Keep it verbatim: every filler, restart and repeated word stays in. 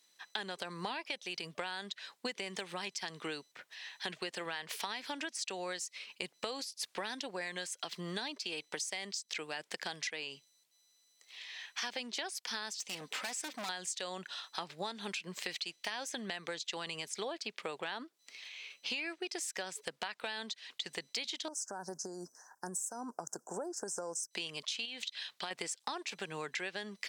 another market-leading brand within the Rightan Group, and with around five hundred stores, it boasts brand awareness of ninety-eight percent throughout the country. Having just passed the impressive milestone of one hundred fifty thousand members joining its loyalty programme, here we discuss the background to the digital strategy and some of the great results being achieved by this entrepreneur-driven